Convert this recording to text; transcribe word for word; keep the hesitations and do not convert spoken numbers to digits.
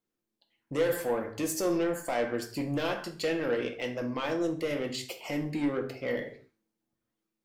Therefore, distal nerve fibers do not degenerate and the myelin damage can be repaired.